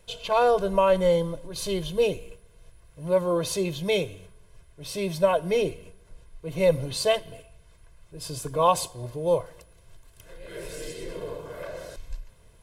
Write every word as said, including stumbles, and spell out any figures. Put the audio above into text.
child in my name receives me, and whoever receives me receives not me, but him who sent me. This is the gospel of the Lord.